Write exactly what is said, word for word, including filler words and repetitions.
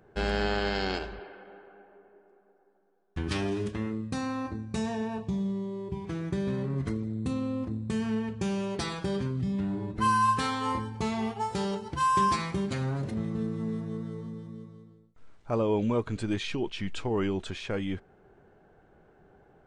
Hello and welcome to this short tutorial to show you